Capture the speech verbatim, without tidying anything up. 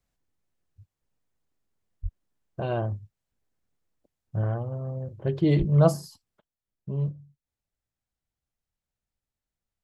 Ha. Ha. Peki nasıl?